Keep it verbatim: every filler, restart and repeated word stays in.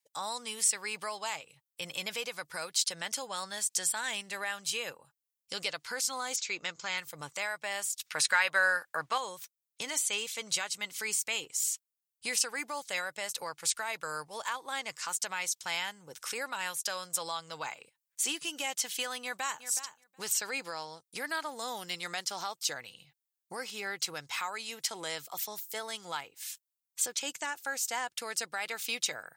All new Cerebral Way, an innovative approach to mental wellness designed around you. You'll get a personalized treatment plan from a therapist, prescriber, or both in a safe and judgment-free space. Your Cerebral therapist or prescriber will outline a customized plan with clear milestones along the way, so you can get to feeling your best. Your best. With Cerebral, you're not alone in your mental health journey. We're here to empower you to live a fulfilling life. So take that first step towards a brighter future